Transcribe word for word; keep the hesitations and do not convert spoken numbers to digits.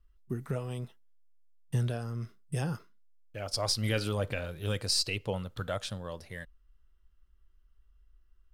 we're growing. And um, yeah. Yeah, it's awesome. You guys are like a, you're like a staple in the production world here.